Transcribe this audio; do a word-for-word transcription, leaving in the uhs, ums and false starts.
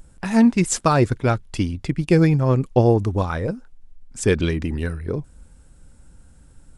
"And is five o'clock tea to be going on all the while?" said Lady Muriel.